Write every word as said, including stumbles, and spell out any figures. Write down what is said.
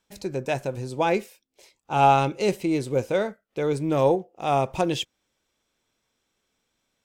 after the death of his wife, um, if he is with her, there is no uh, punishment.